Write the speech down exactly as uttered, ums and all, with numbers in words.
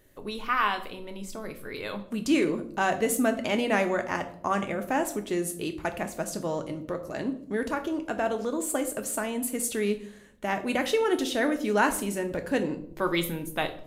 We have a mini story for you. We do. Uh, this month, Annie and I were at On Air Fest, which is a podcast festival in Brooklyn. We were talking about a little slice of science history that we'd actually wanted to share with you last season, but couldn't. For reasons that